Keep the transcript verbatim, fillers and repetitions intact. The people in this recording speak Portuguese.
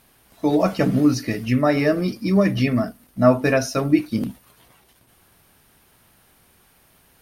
Coloque a música de Miami Iwo Jima na operação Bikini.